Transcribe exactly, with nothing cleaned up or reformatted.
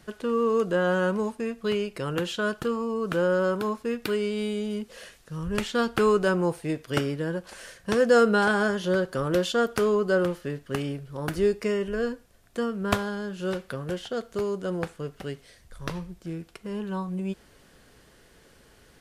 Le château d'amour fut pris, quand le château d'amour fut pris, quand le château d'amour fut pris, là, là, dommage, quand le château d'amour fut pris, mon Dieu quel dommage, quand le château d'amour fut pris, grand Dieu quel ennui.